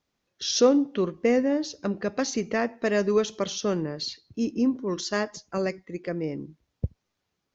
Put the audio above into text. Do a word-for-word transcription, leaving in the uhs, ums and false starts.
Són torpedes amb capacitat per a dues persones i impulsats elèctricament.